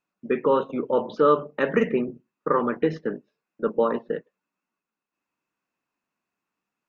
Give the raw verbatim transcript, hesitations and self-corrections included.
"Because you observe everything from a distance," the boy said.